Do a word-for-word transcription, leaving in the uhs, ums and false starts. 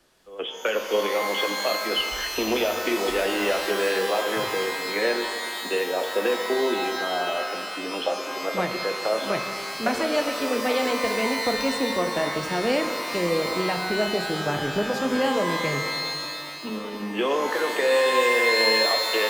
Experto, digamos, en patios y muy activo, y ahí a pie de barrio, que es Miguel, de Gastelecu, y, una, y unos, unas bueno, arquitectas. Bueno, más allá de quienes vayan a intervenir, porque es importante saber que la ciudad de sus barrios. ¿No te has olvidado, Miguel? Yo creo que